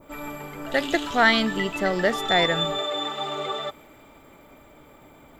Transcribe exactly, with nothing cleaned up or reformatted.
Check the client detail list item.